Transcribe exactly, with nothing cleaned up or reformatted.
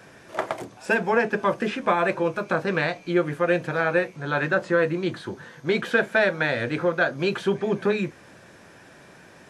Se volete partecipare contattate me, io vi farò entrare nella redazione di Mixu. Mixu F M, ricordate, mixu punto it.